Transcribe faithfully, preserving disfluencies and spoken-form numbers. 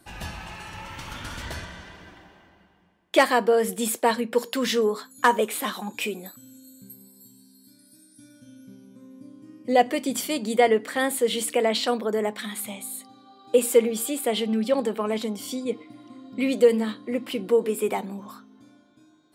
Carabosse disparut pour toujours avec sa rancune. La petite fée guida le prince jusqu'à la chambre de la princesse, et celui-ci, s'agenouillant devant la jeune fille, lui donna le plus beau baiser d'amour.